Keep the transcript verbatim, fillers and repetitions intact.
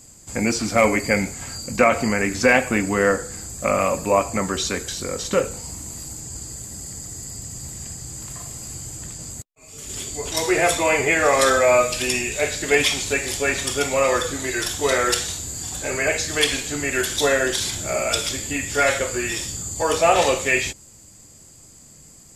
And this is how we can document exactly where uh, block number six uh, stood. What we have going here are uh, the excavations taking place within one of our two meter squares. And we excavated two meter squares uh, to keep track of the horizontal location.